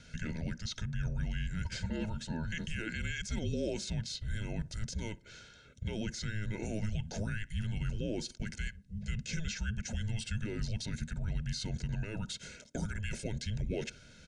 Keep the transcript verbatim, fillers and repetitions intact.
together. Like, this could be a really, Mavericks are, yeah, and it's in a loss, so it's, you know, it, it's not, not like saying, oh, they look great, even though they lost. Like, they, the chemistry between those two guys looks like it could really be something. The Mavericks are going to be a fun team to watch.